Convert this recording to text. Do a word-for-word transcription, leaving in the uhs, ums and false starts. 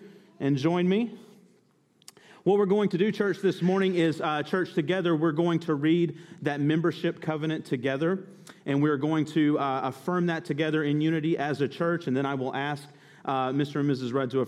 and join me. What we're going to do, church, this morning is, uh, church, together, we're going to read that membership covenant together, and we're going to uh, affirm that together in unity as a church, and then I will ask uh, Mister and Missus Rudd to